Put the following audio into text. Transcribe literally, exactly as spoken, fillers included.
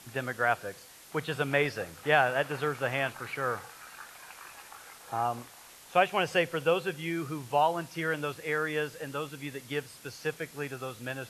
demographics, which is amazing. Yeah, that deserves a hand for sure. Um, so I just want to say, for those of you who volunteer in those areas and those of you that give specifically to those ministries,